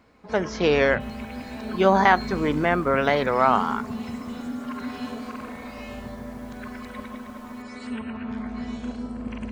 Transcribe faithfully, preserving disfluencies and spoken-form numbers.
Happens here, you'll have to remember later on.